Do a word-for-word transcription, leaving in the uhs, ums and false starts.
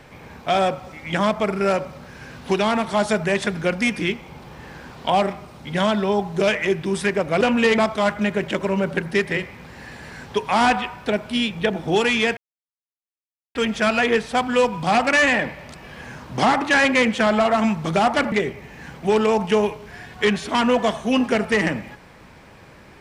यहाँ पर खुदा न खासा दहशत गर्दी थी और यहाँ लोग एक दूसरे का गलम लेगा काटने के चक्रों में फिरते थे। तो आज तरक्की जब हो रही है तो इंशाल्लाह ये सब लोग भाग रहे हैं, भाग जाएंगे इंशाल्लाह, और हम भगा करके वो लोग जो इंसानों का खून करते हैं